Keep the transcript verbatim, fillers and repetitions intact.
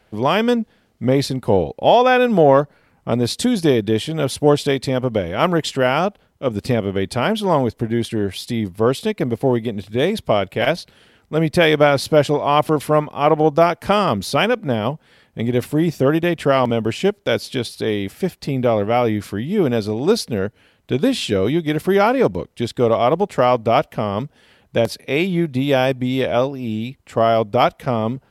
lineman, Mason Cole. All that and more on this Tuesday edition of Sports Day Tampa Bay. I'm Rick Stroud of the Tampa Bay Times, along with producer Steve Versnick. And before we get into today's podcast, let me tell you about a special offer from Audible dot com. Sign up now and get a free thirty-day trial membership. That's just a fifteen dollars value for you. And as a listener to this show, you'll get a free audiobook. Just go to audible trial dot com. That's A U D I B L E trial dot com